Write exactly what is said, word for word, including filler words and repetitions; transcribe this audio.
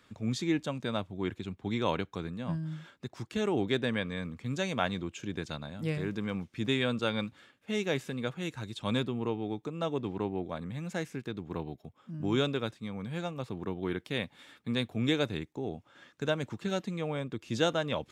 공식 일정 때나 보고 이렇게 좀 보기가 어렵거든요. 음. 근데 국회로 오게 되면은 굉장히 많이 노출이 되잖아요. 예. 예를 들면 뭐 비대위원장은 회의가 있으니까 회의 가기 전에도 물어보고 끝나고도 물어보고 아니면 행사 있을 때도 물어보고 음. 뭐 의원들 같은 경우는 회관 가서 물어보고 이렇게 굉장히 공개가 돼 있고 그다음에 국회 같은 경우에는 또 기자단이 없,